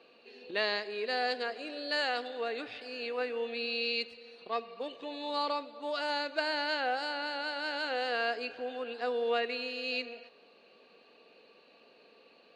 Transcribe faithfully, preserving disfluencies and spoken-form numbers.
لا إله إلا هو يحيي ويميت ربكم ورب آبائكم الأولين